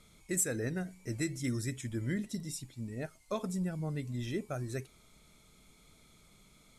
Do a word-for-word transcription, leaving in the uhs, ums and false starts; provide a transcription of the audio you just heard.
Esalen est dédié aux études multidisciplinaires ordinairement négligées par les académies.